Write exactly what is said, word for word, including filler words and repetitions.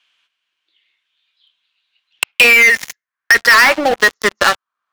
is a diagnosis of